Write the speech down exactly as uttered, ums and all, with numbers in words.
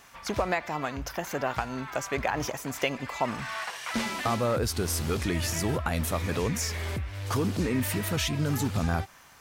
Supermärkte haben ein Interesse daran, dass wir gar nicht erst ins Denken kommen. Aber ist es wirklich so einfach mit uns? Kunden in vier verschiedenen Supermärkten